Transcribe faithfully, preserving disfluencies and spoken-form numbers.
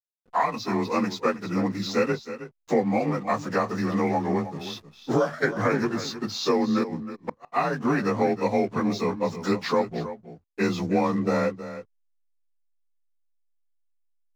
Honestly, it was unexpected, and when he said it, for a moment, I forgot that he was no longer with us. Right, right. It's, it's so new. I agree. The whole the whole premise of, of Good Trouble is one that